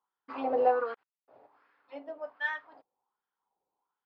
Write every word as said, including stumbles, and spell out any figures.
जी, मतलब रोज़ नहीं तो मुतना कुछ